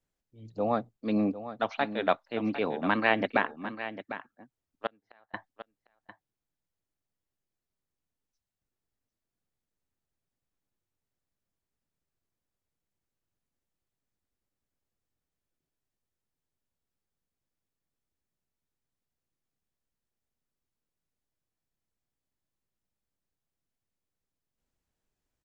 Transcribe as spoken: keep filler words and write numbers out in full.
Đúng rồi, mình đọc sách rồi đọc thêm kiểu manga Nhật Bản, manga Nhật Bản nữa. Vâng, sao ta? Vâng, sao ta?